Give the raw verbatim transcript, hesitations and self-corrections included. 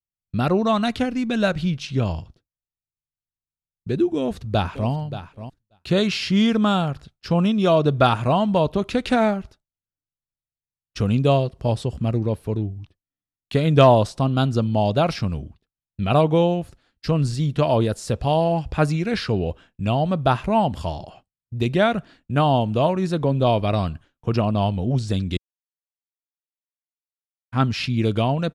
مرو را نکردی به لب هیچ یاد. بدو گفت بهرام, بهرام که شیر مرد چون این یاد بهرام با تو که کرد؟ چون این داد پاسخ مرو را فرود که این داستان من ز مادر شنود. مرا گفت چون زی تو آید سپاه پذیره شو و نام بهرام خواه. دگر نامداری ز گنداوران کجا نام او زنگه هم شیرگان